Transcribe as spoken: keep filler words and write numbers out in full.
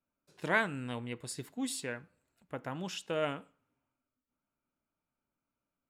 Странно у меня послевкусие, потому что